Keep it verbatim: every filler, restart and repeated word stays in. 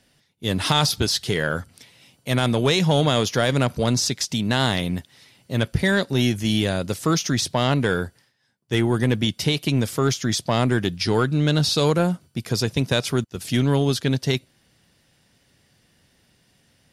in hospice care. And on the way home, I was driving up one sixty-nine, and apparently the uh, the first responder, they were going to be taking the first responder to Jordan, Minnesota, because I think that's where the funeral was going to take